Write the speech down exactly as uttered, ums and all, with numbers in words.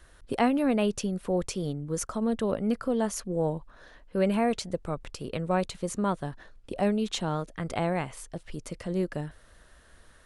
The owner in eighteen fourteen was Commodore Nicholas Waugh, who inherited the property in right of his mother, the only child and heiress of Peter Kaluga.